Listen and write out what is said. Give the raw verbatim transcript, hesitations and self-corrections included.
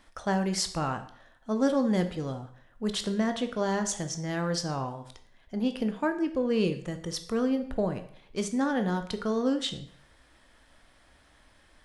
cloudy spot, a little nebula, which the magic glass has now resolved, and he can hardly believe that this brilliant point is not an optical illusion.